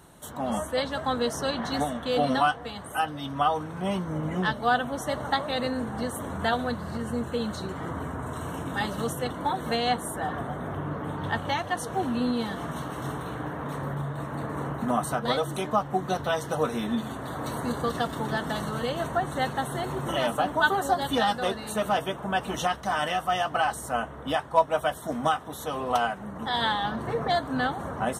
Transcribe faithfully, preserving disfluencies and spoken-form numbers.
Com, você já conversou e disse com, que ele não a, pensa. Animal nenhum. Agora você está querendo des, dar uma de desentendido. Mas você conversa. Até com as pulguinhas. Nossa, agora mas, eu fiquei com a pulga atrás da orelha. Ficou com a pulga atrás da orelha? Pois é, tá sempre é, vai com essa fiada aí que você vai ver como é que o jacaré vai abraçar. E a cobra vai fumar pro seu lado. Ah, não tem medo não. Aí,